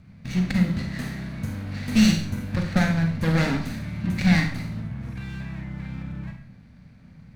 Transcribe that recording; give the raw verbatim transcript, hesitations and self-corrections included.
You can be the firm of the rose. You can't.